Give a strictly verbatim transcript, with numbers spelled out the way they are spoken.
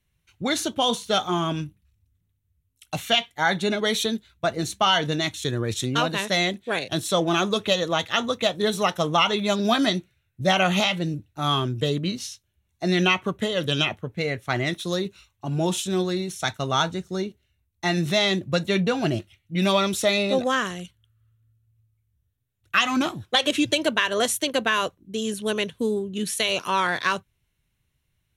We're supposed to um, affect our generation, but inspire the next generation. You okay. understand? Right. And so when I look at it, like I look at, there's like a lot of young women that are having um, babies and they're not prepared. They're not prepared financially, emotionally, psychologically. And then, but they're doing it. You know what I'm saying? But why? I don't know. Like, if you think about it, let's think about these women who you say are out